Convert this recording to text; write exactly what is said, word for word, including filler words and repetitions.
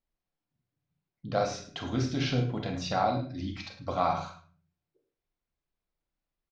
Das touristische Potenzial liegt brach.